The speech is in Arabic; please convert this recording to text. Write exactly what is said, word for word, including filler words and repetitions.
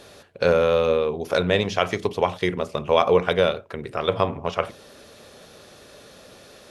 آه وفي الماني مش عارف يكتب صباح الخير مثلا، اللي هو اول حاجه كان بيتعلمها ما هوش عارف